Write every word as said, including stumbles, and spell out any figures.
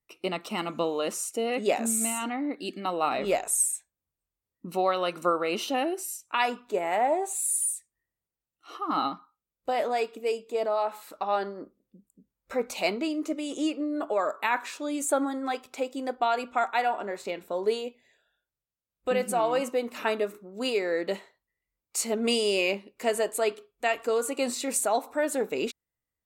in a cannibalistic yes. manner? Eaten alive? Yes. Vor, like, voracious? I guess. Huh. But, like, they get off on pretending to be eaten or actually someone, like, taking the body part. I don't understand fully. But mm-hmm. it's always been kind of weird to me because it's, like, that goes against your self-preservation.